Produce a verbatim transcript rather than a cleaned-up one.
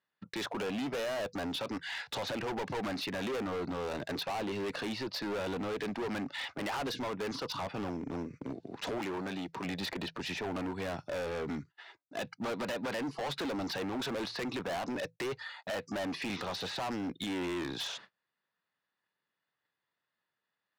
det skulle da lige være, at man sådan trods alt håber på, at man signalerer noget, noget ansvarlighed i krisetider eller noget i den dur, men, men jeg har det som om, at Venstre træffer nogle, nogle utrolig underlige politiske dispositioner nu her. Øhm, at, hvordan, hvordan forestiller man sig i nogen som helst tænkelig verden, at det, at man filtrer sig sammen i